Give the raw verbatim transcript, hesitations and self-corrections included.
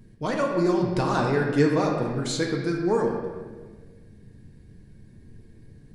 Why don't we all die or give up when we're sick of the world?